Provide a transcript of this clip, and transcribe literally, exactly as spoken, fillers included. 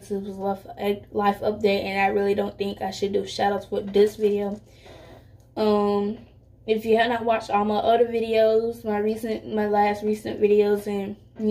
This was life, life update, and I really don't think I should do shout outs for this video. Um, if you have not watched all my other videos, my recent, my last recent videos, and